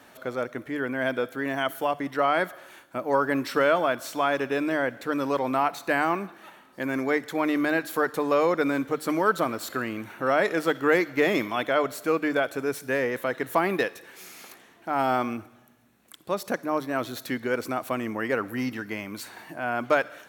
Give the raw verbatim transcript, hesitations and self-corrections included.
because I had a computer in there. I had the three and a half floppy drive, uh, Oregon Trail. I'd slide it in there. I'd turn the little notch down and then wait twenty minutes for it to load and then put some words on the screen, right? It's a great game. Like, I would still do that to this day if I could find it. Um, plus, technology now is just too good. It's not fun anymore. You got to read your games. Uh, but